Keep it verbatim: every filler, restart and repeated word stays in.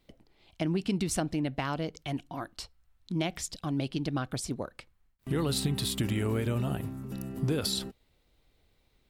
And we can do something about it and aren't. Next on Making Democracy Work. You're listening to Studio eight oh nine. This